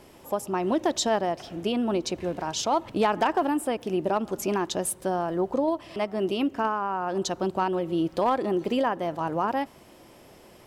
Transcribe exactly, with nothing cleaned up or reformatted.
Au fost mai multe cereri din municipiul Brașov, iar dacă vrem să echilibrăm puțin acest lucru, ne gândim ca, începând cu anul viitor, în grila de evaluare,